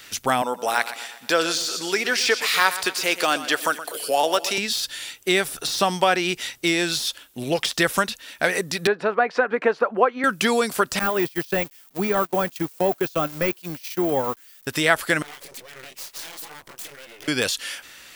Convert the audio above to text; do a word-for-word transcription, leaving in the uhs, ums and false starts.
brown or black. Does leadership have to take on different qualities if somebody is looks different? I mean, it, does it make sense? Because what you're doing for Tally is you're saying we are going to focus on making sure that the African American community has an opportunity to do this.